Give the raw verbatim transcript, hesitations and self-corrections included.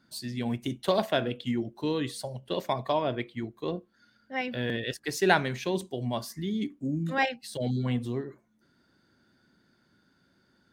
Ils ont été tough avec Yoka, ils sont tough encore avec Yoka. Ouais. Euh, est-ce que c'est la même chose pour Mosley ou ouais. ils sont moins durs?